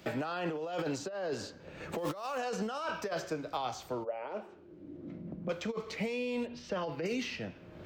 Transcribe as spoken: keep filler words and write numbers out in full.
nine to eleven says, "For God has not destined us for wrath, but to obtain salvation